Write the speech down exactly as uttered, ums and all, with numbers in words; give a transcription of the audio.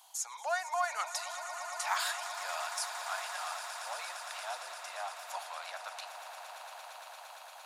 Moin Moin und Tag hier zu einer neuen Perle der Woche. Ihr habt am